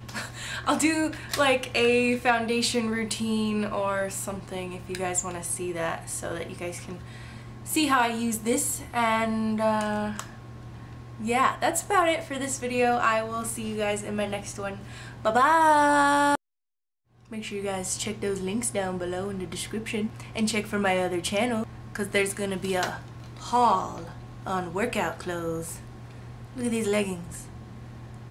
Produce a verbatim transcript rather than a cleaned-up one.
I'll do like a foundation routine or something if you guys want to see that, so that you guys can see how I use this. And uh, yeah, that's about it for this video. I will see you guys in my next one. Bye bye! Make sure you guys check those links down below in the description, and check for my other channel, because there's gonna be a haul on workout clothes. Look at these leggings.